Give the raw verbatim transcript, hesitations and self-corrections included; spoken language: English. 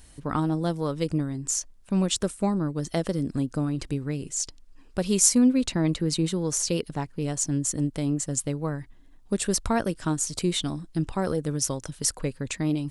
were on a level of ignorance from which the former was evidently going to be raised. But he soon returned to his usual state of acquiescence in things as they were, which was partly constitutional and partly the result of his Quaker training.